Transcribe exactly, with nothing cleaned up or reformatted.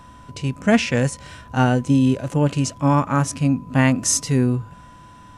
pressures, uh, the authorities are asking banks to